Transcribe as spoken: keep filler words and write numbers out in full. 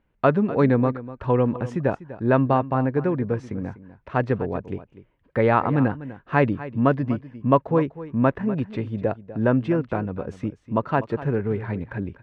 ꯑꯗꯨꯝ ꯑꯣꯏꯅꯃꯛ ꯊꯧꯔꯝ ꯑꯁꯤꯗ ꯂꯝꯕꯥ ꯄꯥꯟꯅꯒꯗꯧꯔꯤꯕꯁꯤꯡꯅ ꯊꯥꯖꯕ ꯋꯥꯠꯂꯤ꯫ ꯀꯌꯥ ꯑꯃꯅ ꯍꯥꯏꯔꯤ ꯃꯗꯨꯗꯤ ꯃꯈꯣꯏ ꯃꯊꯪꯒꯤ ꯆꯍꯤꯗ ꯂꯝꯖꯦꯜ ꯇꯥꯟꯅꯕ ꯑꯁꯤ ꯃꯈꯥ ꯆꯠꯊꯔꯔꯣꯏ ꯍꯥꯏꯅ ꯈꯜꯂꯤ꯫